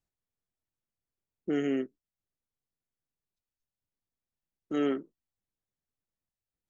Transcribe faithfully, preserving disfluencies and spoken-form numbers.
हम्म। हम्म।